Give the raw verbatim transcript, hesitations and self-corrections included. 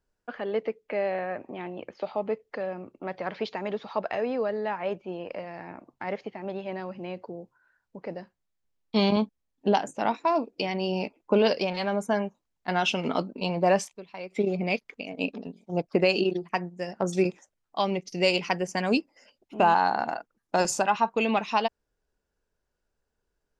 خلّتِك يعني صحابِك ما تعرفيش تعملي صحاب أوي والّا عادي آآ عرفتِ تعملي هنا وهناك و وكده؟ إمم. لأ الصراحة يعني كل يعني أنا مثلًا أنا عشان أد يعني درست طول حياتي هناك، يعني من من ابتدائي لحد قصدي آه، من ابتدائي لحد ثانوي، ف إمم. فالصراحة في كل مرحلة